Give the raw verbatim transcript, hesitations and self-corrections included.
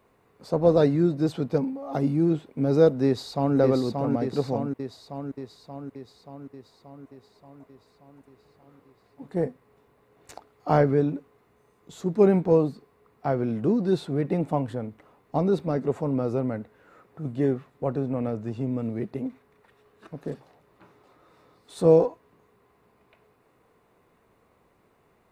suppose I use this with them, I use measure this sound level this with sound, a microphone. This sound, this sound, this sound, this sound, this sound, this sound, this sound, this sound. Okay, I will superimpose. I will do this weighting function on this microphone measurement to give what is known as the human weighting. Okay. So,